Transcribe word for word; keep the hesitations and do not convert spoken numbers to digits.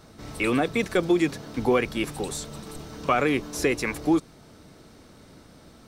И у напитка будет горький вкус. Пары с этим вкусом